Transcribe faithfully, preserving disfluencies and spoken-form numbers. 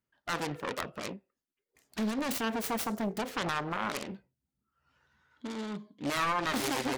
of info dumping. And then there's obviously something different online. Mm, no, not really.